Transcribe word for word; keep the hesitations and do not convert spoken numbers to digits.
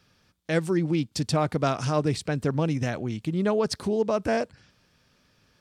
every week to talk about how they spent their money that week. And you know what's cool about that?